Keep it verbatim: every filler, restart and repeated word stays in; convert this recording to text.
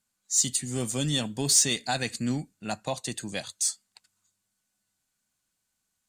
Si tu veux venir bosser avec nous, la porte est ouverte.